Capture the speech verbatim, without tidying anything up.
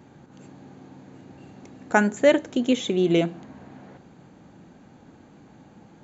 концерт кикишвили